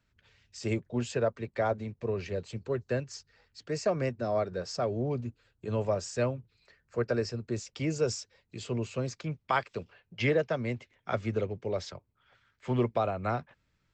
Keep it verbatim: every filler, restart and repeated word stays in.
Esse recurso será aplicado em projetos importantes, especialmente na área da saúde, inovação, fortalecendo pesquisas e soluções que impactam diretamente a vida da população. Fundo do Paraná